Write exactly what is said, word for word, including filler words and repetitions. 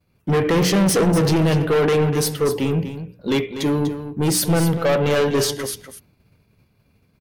Mutations in the gene encoding this protein lead to Meesmann corneal dystrophy.